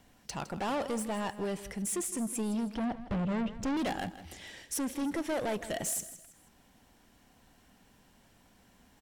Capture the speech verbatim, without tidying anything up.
talk about is that with consistency, you get better data. So think of it like this.